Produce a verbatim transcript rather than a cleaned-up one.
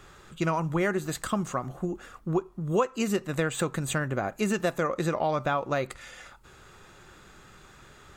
you know, and where does this come from? Who, wh- what is it that they're so concerned about? Is it that they're, is it all about like